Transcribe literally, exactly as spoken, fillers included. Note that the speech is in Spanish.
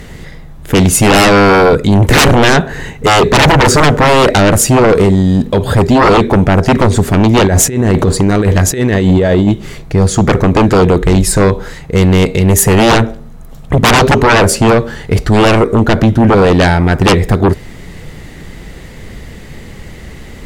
felicidad interna. Eh, para esta persona puede haber sido el objetivo de compartir con su familia la cena y cocinarles la cena, y ahí quedó súper contento de lo que hizo en, en ese día. Y para otro puede haber sido estudiar un capítulo de la materia que está cursando.